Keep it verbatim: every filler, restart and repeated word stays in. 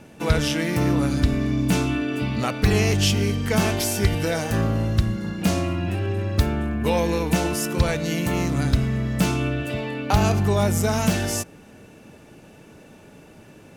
Ложила на плечи, как всегда, голову склонила, а в глазах